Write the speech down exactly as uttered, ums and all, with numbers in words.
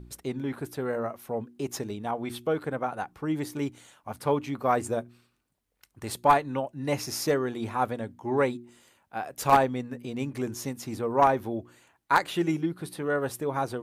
in Lucas Torreira from Italy. Now, we've spoken about that previously. I've told you guys that despite not necessarily having a great uh, time in, in England since his arrival, actually Lucas Torreira still has a